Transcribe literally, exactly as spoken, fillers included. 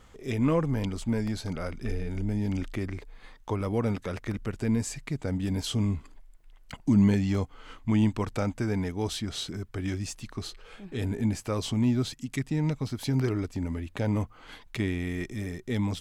enorme en los medios, en, la, en el medio en el que él colabora, en el al que él pertenece, que también es un un medio muy importante de negocios eh, periodísticos uh-huh. en, en Estados Unidos, y que tiene una concepción de lo latinoamericano que eh, hemos